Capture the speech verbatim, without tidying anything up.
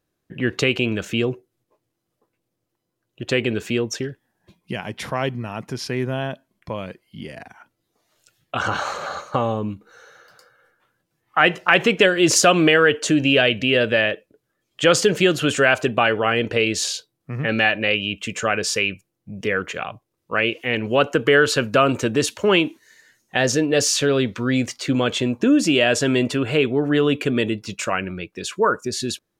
You're taking the field? You're taking the fields here? Yeah, I tried not to say that, but yeah. Uh, um, I I think there is some merit to the idea that Justin Fields was drafted by Ryan Pace mm-hmm. and Matt Nagy to try to save their job, right? And what the Bears have done to this point hasn't necessarily breathed too much enthusiasm into, hey, we're really committed to trying to make this work. This is